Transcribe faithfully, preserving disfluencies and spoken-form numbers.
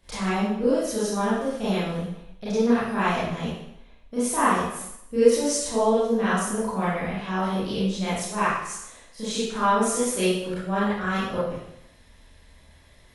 time, Boots was one of the family and did not cry at night. Besides, Boots was told of the mouse in the corner and how it had eaten Jeanette's wax, so she promised to sleep with one eye open.